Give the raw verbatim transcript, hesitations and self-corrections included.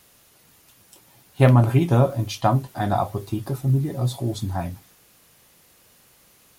Hermann Rieder entstammt einer Apothekerfamilie aus Rosenheim.